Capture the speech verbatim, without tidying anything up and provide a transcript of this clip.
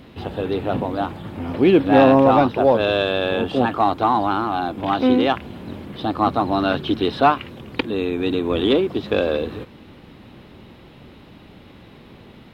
Ça fait déjà combien? Oui, depuis vingt-trois. Ça fait cinquante ans, hein, pour ainsi dire. cinquante ans qu'on a quitté ça, les, les voiliers, puisque